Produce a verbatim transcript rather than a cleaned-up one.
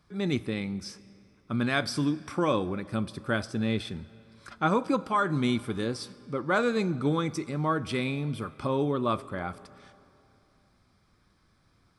Many things. I'm an absolute pro when it comes to procrastination. I hope you'll pardon me for this, but rather than going to M R James or Poe or Lovecraft,